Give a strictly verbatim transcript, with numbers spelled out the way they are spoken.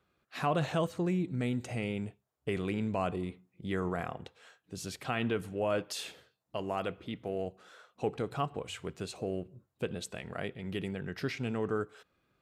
How to healthily maintain a lean body year-round. This is kind of what a lot of people hope to accomplish with this whole fitness thing, right? And getting their nutrition in order.